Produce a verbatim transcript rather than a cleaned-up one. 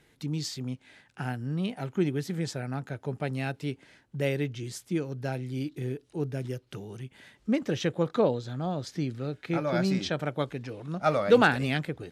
ultimissimi anni. Alcuni di questi film saranno anche accompagnati dai registi o dagli, eh, o dagli attori. Mentre c'è qualcosa, no, Steve, che allora, comincia sì. fra qualche giorno. Allora, domani in, anche questo.